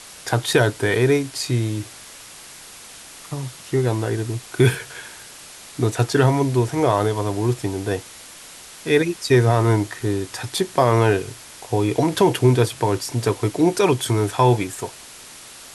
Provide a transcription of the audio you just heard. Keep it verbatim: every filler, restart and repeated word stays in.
자취할 때 엘에이치 아, 기억이 안 나 이름이 그 너 자취를 한 번도 생각 안 해봐서 모를 수 있는데 엘에이치에서 하는 그 자취방을 거의 엄청 좋은 자취방을 진짜 거의 공짜로 주는 사업이 있어.